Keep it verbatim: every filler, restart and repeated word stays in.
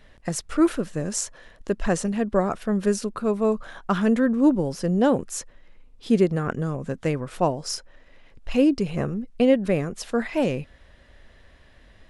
As proof of this, the peasant had brought from Visloukhovo a hundred rubles in notes. He did not know that they were false, paid to him in advance for hay.